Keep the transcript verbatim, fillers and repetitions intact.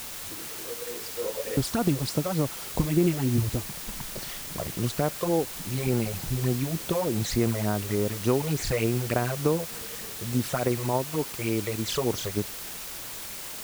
Lo Stato in questo caso come viene in aiuto? Lo Stato viene in aiuto insieme alle regioni se è in grado di fare in modo che le risorse che